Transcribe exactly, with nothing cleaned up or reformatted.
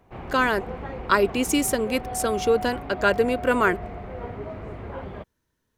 काळांत आयटीसी संगीत संशोधन अकादेमी प्रमाण